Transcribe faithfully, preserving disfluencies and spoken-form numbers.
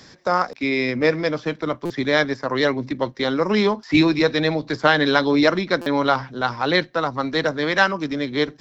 que merme, ¿no es cierto?, las posibilidades de desarrollar algún tipo de actividad en los ríos. Sí, hoy día tenemos, ustedes saben, en el lago Villarrica tenemos las, las alertas, las banderas de verano, que tiene que ver